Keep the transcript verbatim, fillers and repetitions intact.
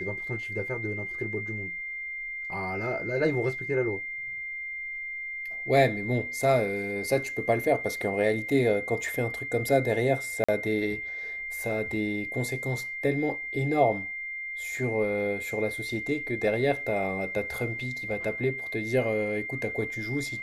C'est vingt pour cent du chiffre d'affaires de n'importe quelle boîte du monde. Ah là, là, là, ils vont respecter la loi. Ouais, mais bon, ça, euh, ça tu peux pas le faire parce qu'en réalité, euh, quand tu fais un truc comme ça, derrière, ça a des, ça a des conséquences tellement énormes sur, euh, sur la société que derrière, t'as, t'as Trumpy qui va t'appeler pour te dire euh, écoute, à quoi tu joues, si